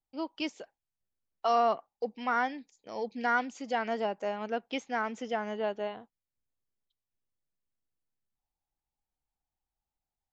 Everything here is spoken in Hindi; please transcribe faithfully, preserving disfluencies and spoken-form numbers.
देखो किस अ, उपमान उपनाम से जाना जाता है, मतलब किस नाम से जाना जाता है?